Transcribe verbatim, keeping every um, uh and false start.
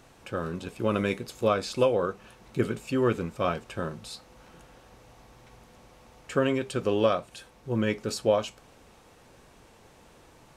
turns. If you want to make it fly slower, give it fewer than five turns. Turning it to the left will make this wash